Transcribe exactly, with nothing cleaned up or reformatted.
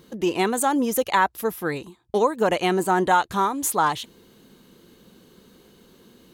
the Amazon Music app for free or go to amazon dot com slash